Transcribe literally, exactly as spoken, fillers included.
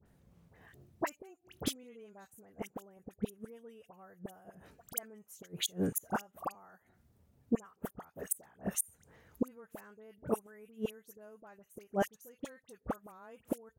I think community investment and philanthropy really are the demonstrations of our not-for-profit status. We were founded over eighty years ago by the state legislature to provide for